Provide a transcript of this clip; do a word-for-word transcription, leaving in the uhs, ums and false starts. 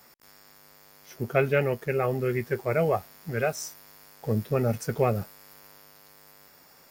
Sukaldean okela ondo egiteko araua, beraz, kontuan hartzekoa da.